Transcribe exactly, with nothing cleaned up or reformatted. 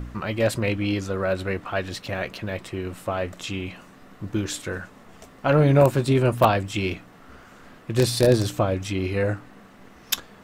I guess maybe the Raspberry Pi just can't connect to five G booster. I don't even know if it's even five G. It just says it's five G here.